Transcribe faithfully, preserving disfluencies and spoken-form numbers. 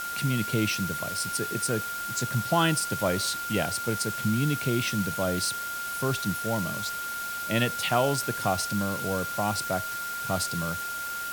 communication device. It's a, it's a, it's a compliance device, yes, but it's a communication device first and foremost. And it tells the customer or a prospect customer